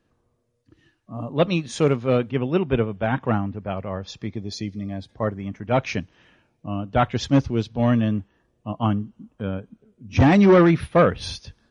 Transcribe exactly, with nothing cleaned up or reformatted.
Uh, let me sort of uh, give a little bit of a background about our speaker this evening as part of the introduction. Uh, Doctor Smith was born in uh, on uh, January first,